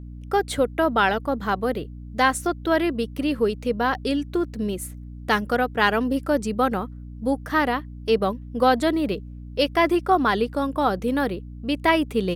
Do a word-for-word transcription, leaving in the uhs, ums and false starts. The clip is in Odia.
ଏକ ଛୋଟ ବାଳକ ଭାବରେ ଦାସତ୍ୱରେ ବିକ୍ରି ହୋଇଥିବା ଇଲତୁତ୍‌ମିଶ୍ ତାଙ୍କର ପ୍ରାରମ୍ଭିକ ଜୀବନ ବୁଖାରା ଏବଂ ଗଜନୀରେ ଏକାଧିକ ମାଲିକଙ୍କ ଅଧୀନରେ ବିତାଇଥିଲେ ।